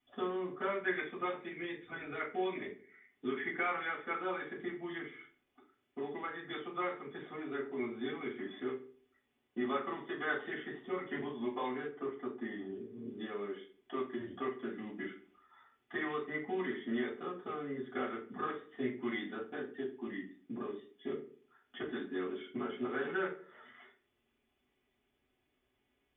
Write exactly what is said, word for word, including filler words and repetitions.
что каждое государство имеет свои законы. Зульфикару я сказал, если ты будешь руководить государством, ты свои законы сделаешь, и все. И вокруг тебя все шестерки будут выполнять то, что ты делаешь, то, ты, то что любишь. Ты вот не куришь? Нет, это не скажет. Бросить не курить, заставить всех курить. Бросить. Все. Что ты сделаешь? Значит,